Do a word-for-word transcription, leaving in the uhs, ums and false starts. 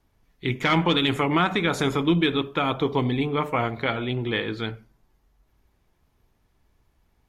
Il campo dell'informatica ha senza dubbio adottato come lingua franca l'inglese.